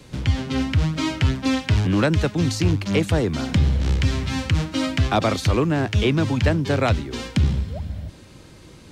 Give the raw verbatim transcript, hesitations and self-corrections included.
noranta punt cinc F M. A Barcelona, M vuitanta Ràdio.